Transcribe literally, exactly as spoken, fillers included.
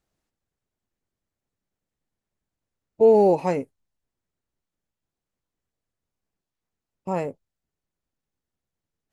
おー、はい、はい。